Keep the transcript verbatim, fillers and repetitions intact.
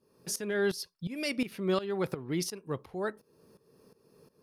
Listeners, you may be familiar with a recent report